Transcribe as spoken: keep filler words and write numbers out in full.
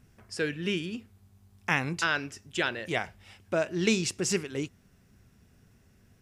So Lee and and Janet. Yeah, but Lee specifically.